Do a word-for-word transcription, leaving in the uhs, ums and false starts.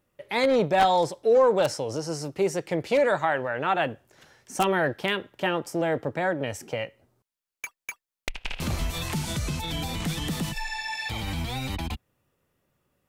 any bells or whistles. This is a piece of computer hardware, not a summer camp counselor preparedness kit.